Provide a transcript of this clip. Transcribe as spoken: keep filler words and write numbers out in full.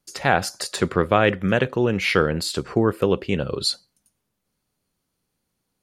tasked to provide medical insurance to poor Filipinos.